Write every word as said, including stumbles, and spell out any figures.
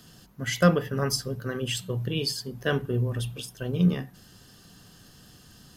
Масштабы финансово-экономического кризиса и темпы его распространения